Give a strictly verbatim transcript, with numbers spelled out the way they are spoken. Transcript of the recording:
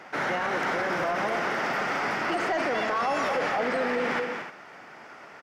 Yeah, is there a mouth? He said their mouths are underneath